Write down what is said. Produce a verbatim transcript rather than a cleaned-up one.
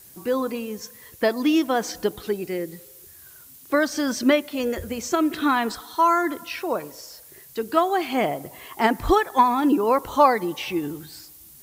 abilities that leave us depleted, versus making the sometimes hard choice to go ahead and put on your party shoes